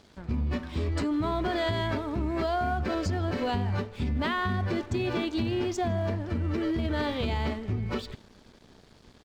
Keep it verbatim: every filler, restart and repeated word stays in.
Tout mon bonheur, oh, quand je revois ma petite église, les mariages